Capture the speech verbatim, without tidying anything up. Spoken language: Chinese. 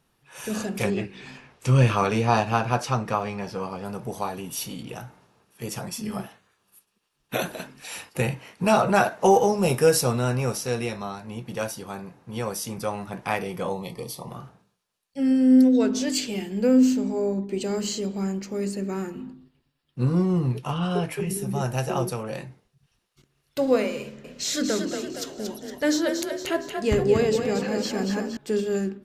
就很厉害。感觉对，好厉害。他他唱高音的时候好像都不花力气一样，非常喜欢。嗯，对，那那欧欧美歌手呢？你有涉猎吗？你比较喜欢，你有心中很爱的一个欧美歌手吗？嗯，我之前的时候比较喜欢 Troye Sivan。嗯啊，Trace Sivan，他是澳洲人。对，是的，没错。但是他也，我也是比较他喜欢他，就是